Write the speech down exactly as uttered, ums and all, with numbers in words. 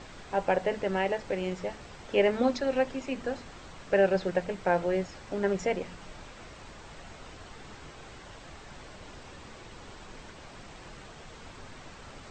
aparte del tema de la experiencia, quiere muchos requisitos, pero resulta que el pago es una miseria.